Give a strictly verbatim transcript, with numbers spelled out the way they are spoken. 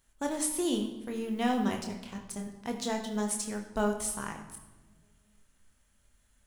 Let us see, for you know, my dear captain, a judge must hear both sides.